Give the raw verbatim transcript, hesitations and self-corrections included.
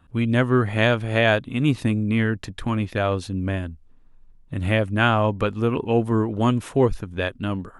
We never have had anything near to twenty thousand men, and have now but little over one-fourth of that number.